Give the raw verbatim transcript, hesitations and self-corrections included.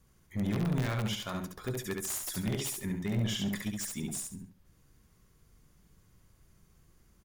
In jungen Jahren stand Prittwitz zunächst in dänischen Kriegsdiensten.